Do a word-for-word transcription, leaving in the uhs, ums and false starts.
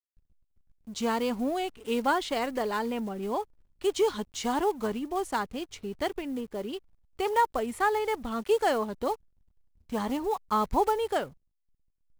જ્યારે હું એક એવા શેરદલાલને મળ્યો કે જે હજારો ગરીબો સાથે છેતરપિંડી કરી તેમના પૈસા લઈને ભાગી ગયો હતો, ત્યારે હું આભો બની ગયો.